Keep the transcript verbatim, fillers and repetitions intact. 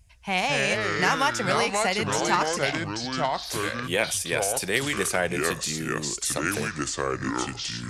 Hey, hey, not much. I'm really excited to talk today. Really talk today. Yes, yes. Today we decided yes, to do yes, today something. we decided to do